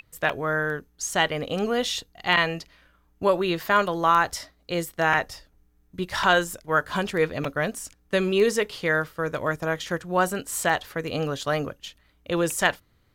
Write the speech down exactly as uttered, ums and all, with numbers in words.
that were set in English. And what we've found a lot is that because we're a country of immigrants, the music here for the Orthodox Church wasn't set for the English language. It was set